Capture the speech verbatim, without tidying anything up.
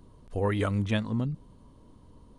Poor young gentleman.